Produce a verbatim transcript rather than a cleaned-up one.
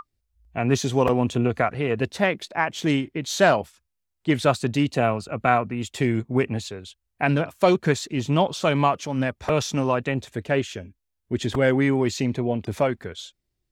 And this is what I want to look at here. The text actually itself gives us the details about these two witnesses. And the focus is not so much on their personal identification, which is where we always seem to want to focus.